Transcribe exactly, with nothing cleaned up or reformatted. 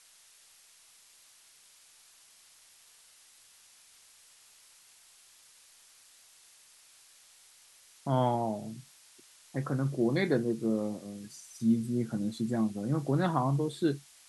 哦，哎，可能国内的那个呃洗衣机可能是这样子的，因为国内好像都是